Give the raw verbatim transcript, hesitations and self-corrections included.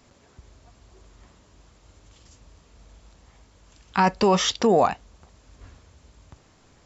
а то что